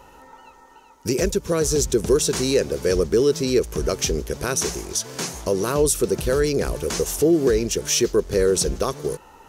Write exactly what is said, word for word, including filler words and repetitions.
The enterprise's diversity and availability of production capacities allows for the carrying out of the full range of ship repairs and dock work